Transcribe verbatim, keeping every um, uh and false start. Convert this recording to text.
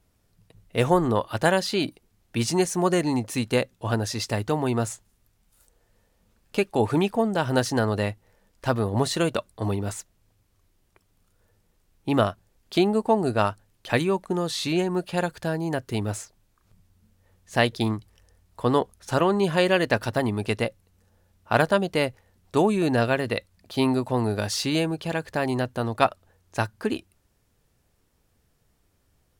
絵本の新しいビジネスモデルについてお話ししたいと思います。結構踏み込んだ話なので多分面白いと思います。今、キングコングがキャリオクの シーエム キャラクターになっています。最近、このサロンに入られた方に向けて、改めてどういう流れでキングコングが シーエム キャラクターになったのか、ざっくり